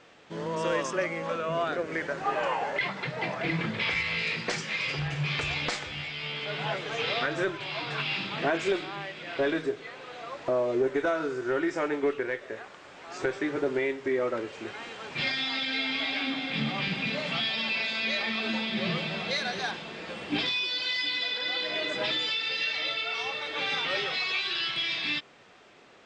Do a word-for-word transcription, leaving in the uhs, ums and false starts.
So it's like complete. Answer. Answer. Elijah. Uh, the guitar is really sounding good direct, especially for the main payout actually.